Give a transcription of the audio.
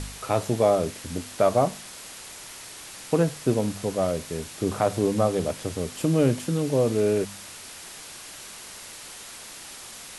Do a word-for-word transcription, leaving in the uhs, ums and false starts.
가수가 이렇게 묶다가 포레스트 검프가 이제 그 가수 음악에 맞춰서 춤을 추는 거를